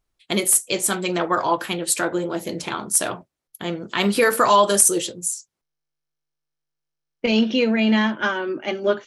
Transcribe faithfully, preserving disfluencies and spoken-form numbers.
And it's it's something that we're all kind of struggling with in town. So I'm I'm here for all those solutions. Thank you, Raina, um, and look